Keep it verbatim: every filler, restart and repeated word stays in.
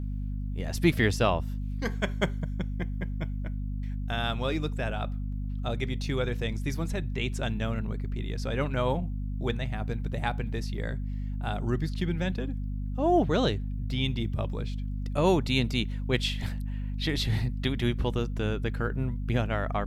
Yeah, speak for yourself. um, well, you look that up. I'll give you two other things. These ones had dates unknown on Wikipedia, so I don't know when they happened, but they happened this year. Uh, Rubik's Cube invented. Oh, really? D and D published. Oh, D and D, which... should, should, do, do we pull the, the, the curtain beyond our, our